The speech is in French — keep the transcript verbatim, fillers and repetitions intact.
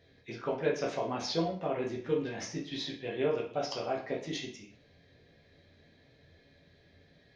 Il complète sa formation par le diplôme de l'Institut supérieur de pastorale catéchétique.